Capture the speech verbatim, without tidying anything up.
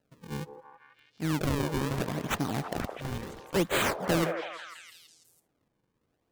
It's not like that. Like, the